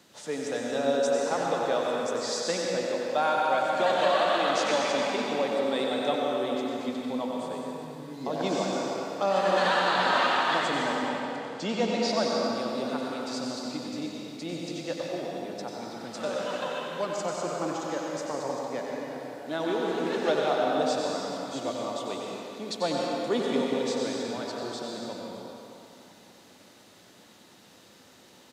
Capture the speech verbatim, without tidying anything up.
Fins, they're nerds, they haven't got girlfriends, they stink, they've got bad breath, God, they're ugly and spotty, keep away from me, I don't want to read computer pornography. Yeah. Are you like that? Um, not anymore. Do you get excited when you're, you're hacking into someone's computer? Do you, do you, did you get the horn when you were tapping into Prince Philip? Once I sort of managed to get as far as I wanted to get. Now, we all read about the Melissa round, which was last week. Can you explain briefly what Melissa is and why it's called so many problems?